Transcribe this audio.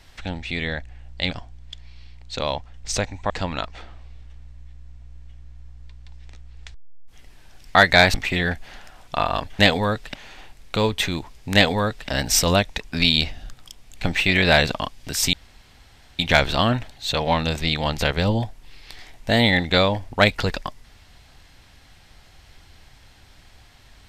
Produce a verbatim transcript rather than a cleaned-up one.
computer email. So second part coming up. Alright guys, computer um, network, go to network and select the computer that is on the C drive is on, so one of the ones that are available. Then you're going to go right click on